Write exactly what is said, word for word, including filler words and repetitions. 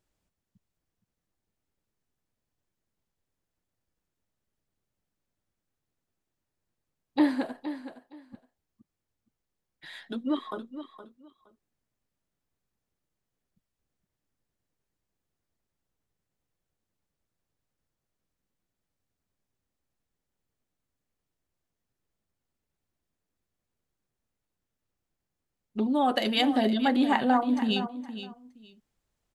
Đúng rồi, đúng rồi, đúng rồi. Đúng rồi, tại vì em thấy nếu mà đi Hạ Long thì